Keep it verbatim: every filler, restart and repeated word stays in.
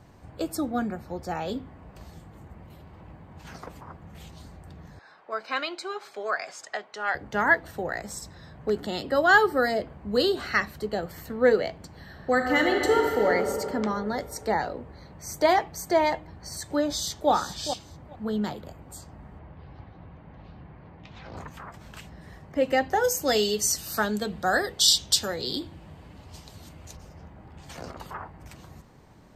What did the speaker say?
It's a wonderful day. We're coming to a forest, a dark, dark forest. We can't go over it. We have to go through it. We're coming to a forest. Come on, let's go. Step, step, squish, squash. We made it. Pick up those leaves from the birch tree.